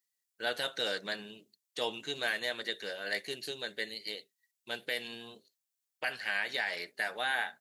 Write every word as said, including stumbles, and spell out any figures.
แล้วถ้าเกิดมันจมขึ้นมาเนี่ยมันจะเกิดอะไรขึ้นซึ่งมันเป็นเหตุมันเป็นปัญหาใหญ่แต่ว่า